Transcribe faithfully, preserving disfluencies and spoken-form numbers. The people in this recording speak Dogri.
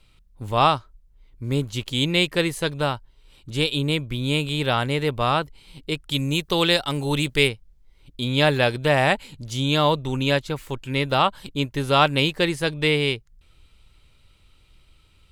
वाह्, में जकीन नेईं करी सकदा जे इ'नें बीएं गी राह्‌ने दे बाद एह् किन्ने तौले अंगूरी पे! इ'यां लगदा ऐ जि'यां ओह् दुनिया च फुटने दा इंतजार नेईं करी सकदे हे।